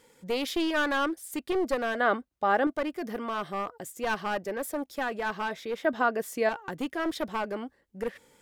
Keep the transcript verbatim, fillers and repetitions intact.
देशीयानां सिक्किम् जनानां पारम्परिकधर्माः अस्याः जनसङ्ख्यायाः शेषभागस्य अधिकांशभागं गृह्णन्ति।